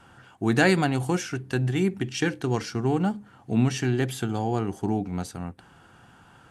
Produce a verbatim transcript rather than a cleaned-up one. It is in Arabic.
ودايما يخشوا التدريب بتيشيرت برشلونة ومش اللبس اللي هو الخروج مثلا.